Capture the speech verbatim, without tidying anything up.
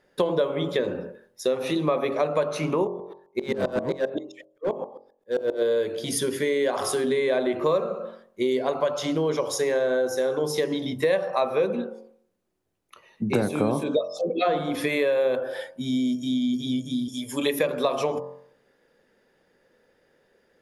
Thunder Weekend. C'est un film avec Al Pacino et, euh, et D'accord. un étudiant euh, qui se fait harceler à l'école. Et Al Pacino, genre, c'est un, c'est un ancien militaire aveugle. Et ce, ce D'accord. garçon-là, il, fait, euh, il, il, il, il voulait faire de l'argent